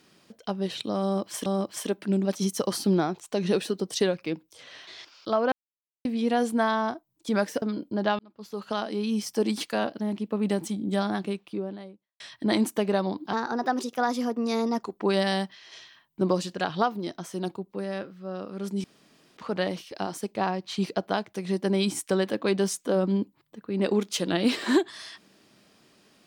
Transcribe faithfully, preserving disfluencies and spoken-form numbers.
a vyšlo v srpnu dva tisíce osmnáct, takže už jsou to tři roky. Laura je výrazná tím, jak jsem nedávno poslouchala její storíčka, nějaký povídací, dělá nějaký Q and A na Instagramu. A ona tam říkala, že hodně nakupuje, nebo že teda hlavně asi nakupuje v různých obchodech a sekáčích a tak, takže ten její styl je takový dost um, takový neurčený.